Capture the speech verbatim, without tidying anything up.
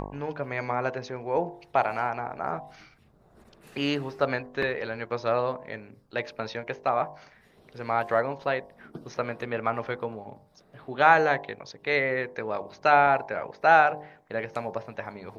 nunca me llamaba la atención WoW, para nada, nada, nada. Y justamente el año pasado, en la expansión que estaba, que se llamaba Dragonflight, justamente mi hermano fue como, jugala, que no sé qué, te va a gustar, te va a gustar, mira que estamos bastantes amigos